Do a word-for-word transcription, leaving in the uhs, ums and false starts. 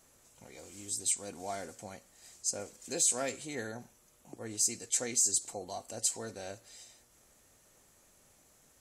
There we go. Use this red wire to point. So this right here, where you see the traces pulled off, that's where the